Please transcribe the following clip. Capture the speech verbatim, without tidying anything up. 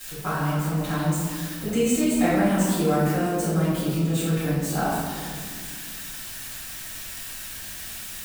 Buying sometimes, but these days everyone has Q R codes and like you can just return stuff.